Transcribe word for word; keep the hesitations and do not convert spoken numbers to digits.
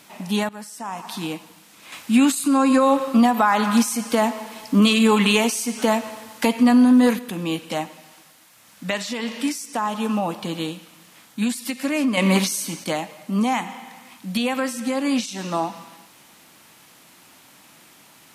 Dievas sakė, jūs nuo jo nevalgysite, nei jo liesite, kad nenumirtumėte. Bet žaltys tarė moteriai, jūs tikrai nemirsite. Ne, Dievas gerai žino,